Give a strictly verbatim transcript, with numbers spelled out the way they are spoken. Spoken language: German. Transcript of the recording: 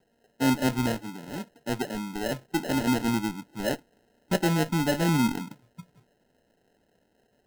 ein Ordinariat, also ein Lehrstuhl an einer Universität, hat er noch in Wallonien.